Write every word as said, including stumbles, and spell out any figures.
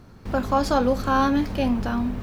เปิดคอร์สสอนลูกค้าไหมเก่งจัง